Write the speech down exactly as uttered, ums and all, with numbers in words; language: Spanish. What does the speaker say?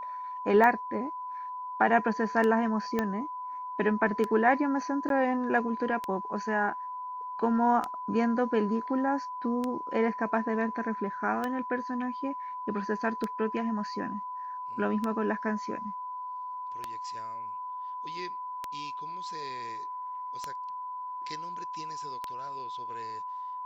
el arte para procesar las emociones, pero en particular yo me centro en la cultura pop, o sea, cómo viendo películas tú eres capaz de verte reflejado en el personaje y procesar tus propias emociones. Lo Mm, mismo con las canciones. proyección. Oye, ¿y cómo se, o sea, qué nombre tiene ese doctorado sobre